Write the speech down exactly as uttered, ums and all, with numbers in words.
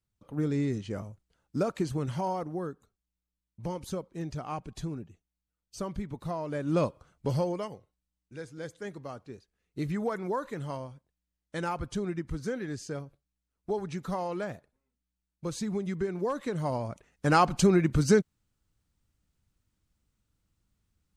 really is, y'all. Luck is when hard work bumps up into opportunity. Some people call that luck, but hold on. Let's let's think about this. If you wasn't working hard and opportunity presented itself, what would you call that? But see, when you've been working hard and opportunity presents